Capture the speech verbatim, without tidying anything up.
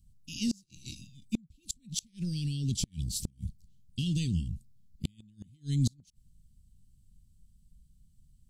is impeachment chatter on all the channels today, all day long. And there are hearings.